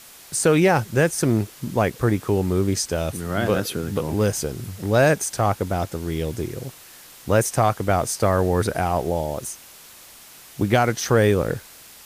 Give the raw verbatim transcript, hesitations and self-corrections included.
So yeah, that's some like pretty cool movie stuff. Right, but, that's really cool. But listen, let's talk about the real deal. Let's talk about Star Wars Outlaws. We got a trailer.